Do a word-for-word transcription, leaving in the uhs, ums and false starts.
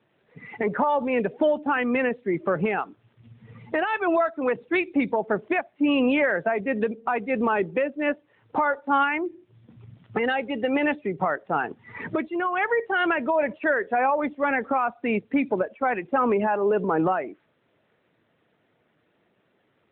and called me into full-time ministry for him. And I've been working with street people for fifteen years. I did, the, I did my business part-time, and I did the ministry part-time. But you know, every time I go to church, I always run across these people that try to tell me how to live my life.